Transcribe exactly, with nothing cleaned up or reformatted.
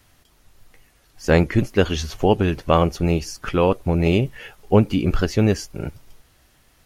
Sein künstlerisches Vorbild waren zunächst Claude Monet und die Impressionisten.